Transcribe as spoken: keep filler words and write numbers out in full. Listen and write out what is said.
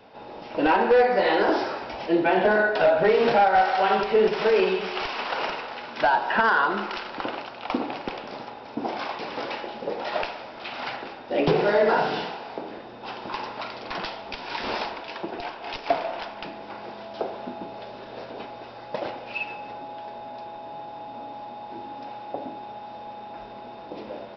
And I'm Greg Zanis, inventor of Dream Car one two three dot com. Thank you very much.